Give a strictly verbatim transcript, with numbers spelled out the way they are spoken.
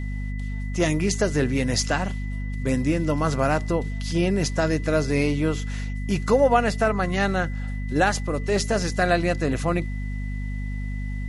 tianguistas del bienestar vendiendo más barato, quién está detrás de ellos y cómo van a estar mañana las protestas. Está en la línea telefónica